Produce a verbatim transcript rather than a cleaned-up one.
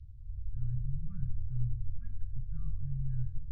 So it's all worked. So click to start the uh,